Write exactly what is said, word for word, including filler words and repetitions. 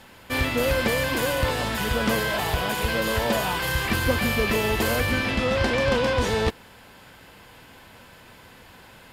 the Lord, I give the Lord.